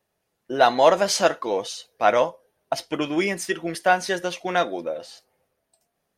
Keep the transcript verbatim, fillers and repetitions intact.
La mort de Cercós, però, es produí en circumstàncies desconegudes.